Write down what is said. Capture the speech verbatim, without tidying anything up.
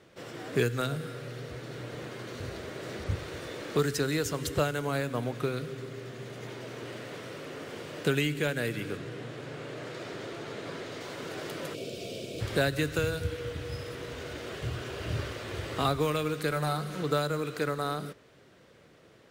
എന്ന് ഒരു ചെറിയ സംസ്ഥാനമായ നമുക്ക് തെളിയിക്കാനായിരിക്കും. രാജ്യത്ത് ആഗോളവൽക്കരണ, ഉദാരവൽക്കരണ